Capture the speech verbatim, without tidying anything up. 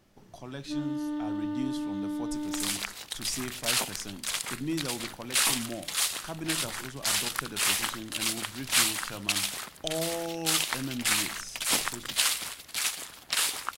collections are reduced from the forty percent to say five percent. It means that we'll be collecting more. Cabinet has also adopted a position, and we'll brief you, Chairman, all M M D As